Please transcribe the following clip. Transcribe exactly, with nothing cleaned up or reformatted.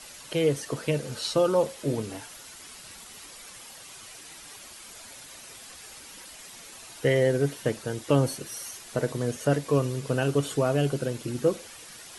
que escoger solo una. Perfecto, entonces, para comenzar con, con algo suave, algo tranquilito,